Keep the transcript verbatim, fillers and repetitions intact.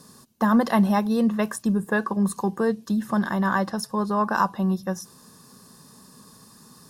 Damit einhergehend wächst die Bevölkerungsgruppe, die von einer Altersvorsorge abhängig ist.